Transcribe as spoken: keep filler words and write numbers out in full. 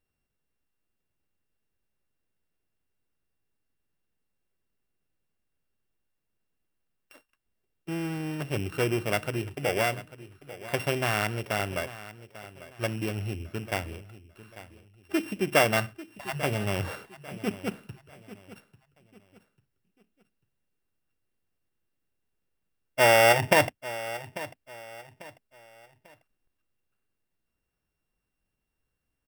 อืมเห็นเคยดูสารคดีเขาบอกว่าเขาใช้น้ำในการแบบลำเลียงหินขึ้นไปก็คิดในใจนะไปยังไงอ๋อ